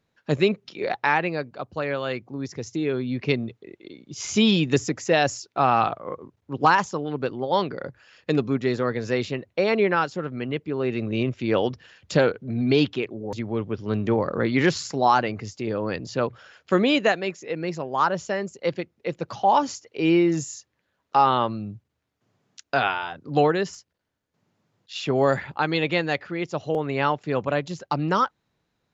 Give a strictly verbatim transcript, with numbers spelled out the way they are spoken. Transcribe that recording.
I think adding a, a player like Luis Castillo, you can see the success uh, last a little bit longer in the Blue Jays organization, and you're not sort of manipulating the infield to make it work as you would with Lindor, right? You're just slotting Castillo in. So for me, that makes it makes a lot of sense. If it if the cost is um, uh, Lourdes, sure. I mean, again, that creates a hole in the outfield, but I just I'm not.